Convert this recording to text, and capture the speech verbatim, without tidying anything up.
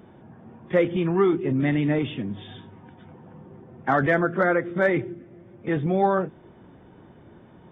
taking root in many nations. Our democratic faith is more